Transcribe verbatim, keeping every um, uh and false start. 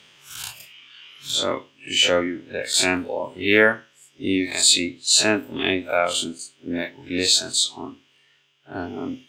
So to show you the example over here, you can see send from eight thousand, make listens on um,